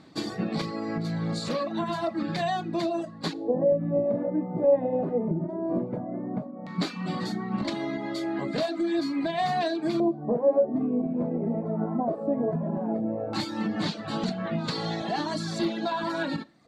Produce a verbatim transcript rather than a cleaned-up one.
So I remember everything of every man who put me in. Come on, sing it with me now. I see my